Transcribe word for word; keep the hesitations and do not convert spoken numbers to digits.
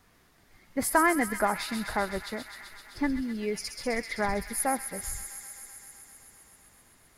The sign of the Gaussian curvature can be used to characterize the surface.